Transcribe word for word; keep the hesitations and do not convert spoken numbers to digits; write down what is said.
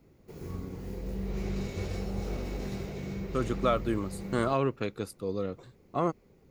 Çocuklar duymasın. He, Avrupa yakası da olarak. Ama